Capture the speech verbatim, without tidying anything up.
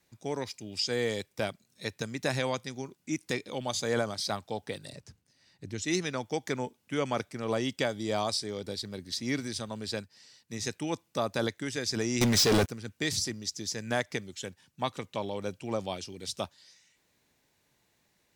korostuu se, että, että mitä he ovat niin kuin itse omassa elämässään kokeneet. Että jos ihminen on kokenut työmarkkinoilla ikäviä asioita, esimerkiksi irtisanomisen, niin se tuottaa tälle kyseiselle ihmiselle tämmöisen pessimistisen näkemyksen makrotalouden tulevaisuudesta.